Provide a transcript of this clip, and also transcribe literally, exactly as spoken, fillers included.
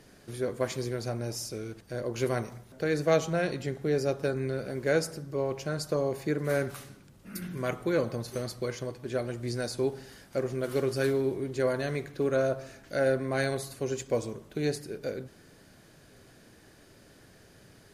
właśnie związane z ogrzewaniem. To jest ważne i dziękuję za ten gest, bo często firmy markują tą swoją społeczną odpowiedzialność biznesu różnego rodzaju działaniami, które mają stworzyć pozór. Tu jest